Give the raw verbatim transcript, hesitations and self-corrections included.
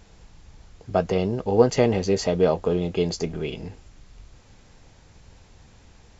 but then Owen Tan has this habit of going against the grain